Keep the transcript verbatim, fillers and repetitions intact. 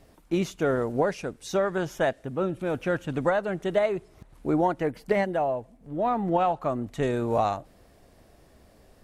Easter worship service at the Boones Mill Church of the Brethren. Today we want to extend a warm welcome to uh,